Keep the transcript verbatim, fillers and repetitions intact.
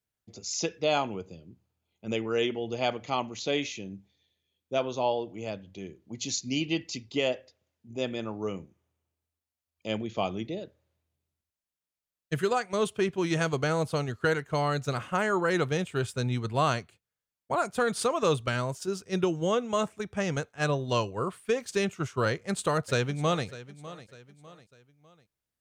to sit down with him and they were able to have a conversation. That was all that we had to do. We just needed to get them in a room, and we finally did. If you're like most people, you have a balance on your credit cards and a higher rate of interest than you would like. Why not turn some of those balances into one monthly payment at a lower fixed interest rate and start saving money? Saving money. Saving money. Saving money.